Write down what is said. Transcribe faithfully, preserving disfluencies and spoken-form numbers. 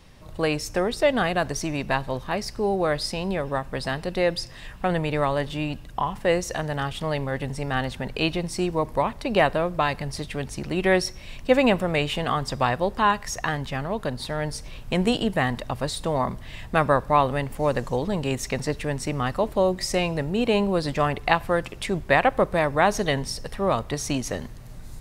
Placed Thursday night at the C V Bethel High School, where senior representatives from the Meteorology Office and the National Emergency Management Agency were brought together by constituency leaders, giving information on survival packs and general concerns in the event of a storm. Member of Parliament for the Golden Gates constituency, Michael Fogue, saying the meeting was a joint effort to better prepare residents throughout the season.